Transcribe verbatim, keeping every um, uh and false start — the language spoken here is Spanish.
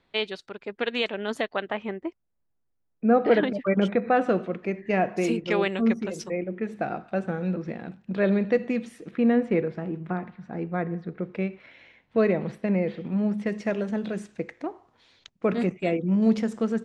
ellos porque perdieron no sé a cuánta gente, No, pero pero qué yo, bueno que pasó porque ya te sí, qué hizo bueno que consciente pasó. de lo que estaba pasando. O sea, realmente tips financieros hay varios, hay varios. Yo creo que podríamos tener muchas charlas al respecto porque sí Ujú. hay muchas cosas